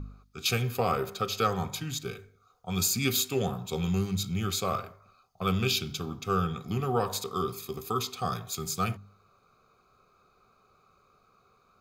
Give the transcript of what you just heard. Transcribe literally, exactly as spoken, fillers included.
The Chang five touched down on Tuesday on the Sea of Storms on the Moon's near side, on a mission to return lunar rocks to Earth for the first time since nineteen